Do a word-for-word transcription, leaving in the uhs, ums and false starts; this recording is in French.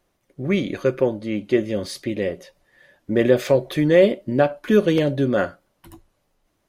Oui, répondit Gédéon Spilett, mais le Fortuné n'a plus rien d'humain.